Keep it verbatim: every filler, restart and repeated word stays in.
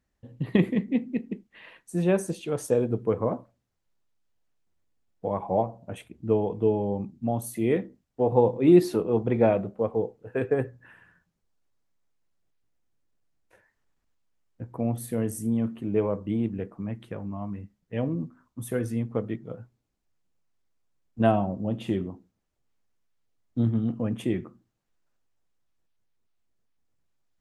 Você já assistiu a série do Poirot? Poirot, acho que do, do Monsieur Poirot. Isso, obrigado, Poirot. É com o senhorzinho que leu a Bíblia, como é que é o nome? É um, um senhorzinho com a Bíblia. Não, o antigo. Uhum, o antigo.